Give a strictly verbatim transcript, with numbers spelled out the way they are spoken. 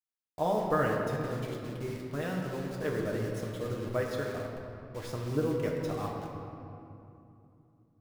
All Burnett tend to interest in Katie's plan, and almost everybody had some sort of advice or help, or some little gift to offer.